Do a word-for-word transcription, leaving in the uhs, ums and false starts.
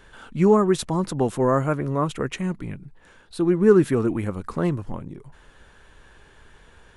You are responsible for our having lost our champion, so we really feel that we have a claim upon you.